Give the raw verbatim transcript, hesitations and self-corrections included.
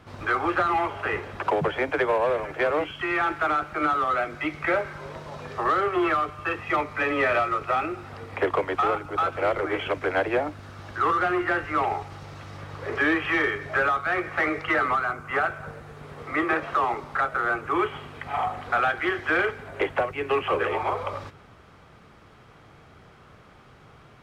De vous annoncer. Como presidente de Colorado, anunciaros. El Comité Internacional Olímpico, reunido en sesión plenaria a Lausanne. Que el Comité Olímpico Internacional reunió en sesión plenaria. La organización de Jeux de la veinticinquième Olympiade mil novecientos ochenta y dos a la ville de. Está abriendo el sobre.